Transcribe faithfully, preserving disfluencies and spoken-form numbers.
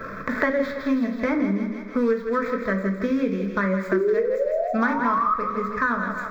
The fetish king of Benin, who is worshipped as a deity by his subjects, might not quit his palace.